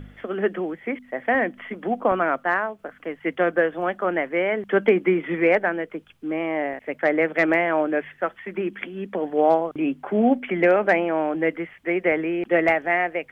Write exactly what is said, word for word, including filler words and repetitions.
sur le dossier. Ça fait un petit bout qu'on en parle parce que c'est un besoin qu'on avait. Tout est désuet dans notre équipement. Fait qu'il fallait vraiment, on a sorti des prix pour voir les coûts. Puis là, ben, on a décidé d'aller de l'avant avec